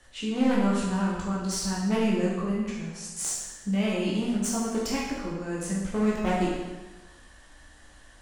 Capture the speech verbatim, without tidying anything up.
She knew enough now to understand many local interests, nay, even some of the technical words employed by the